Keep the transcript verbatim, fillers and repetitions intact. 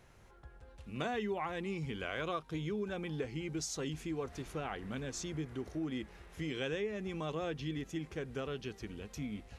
ما يعانيه العراقيون من لهيب الصيف وارتفاع مناسيب الدخول في غليان مراجل تلك الدرجة التي